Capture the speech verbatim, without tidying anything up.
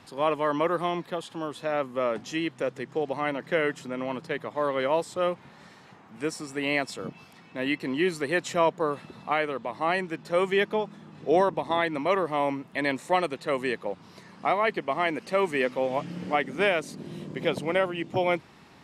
So a lot of our motorhome customers have a Jeep that they pull behind their coach and then want to take a Harley also. This is the answer. Now you can use the hitch helper either behind the tow vehicle or behind the motorhome and in front of the tow vehicle. I like it behind the tow vehicle like this because whenever you pull in